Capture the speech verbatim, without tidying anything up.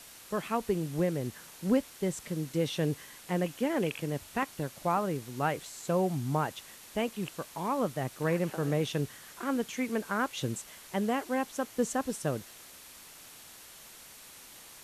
for helping women with this condition. And again, it can affect their quality of life so much. Thank you for all of that great information on the treatment options. And that wraps up this episode.